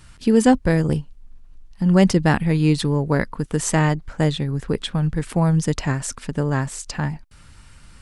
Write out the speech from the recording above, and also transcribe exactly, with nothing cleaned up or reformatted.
She was up early, and went about her usual work with the sad pleasure with which one performs a task for the last time.